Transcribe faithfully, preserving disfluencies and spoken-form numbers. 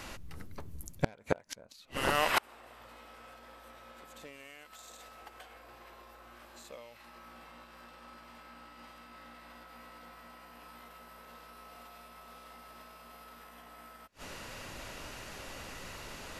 Attic access. Now, fifteen amps. So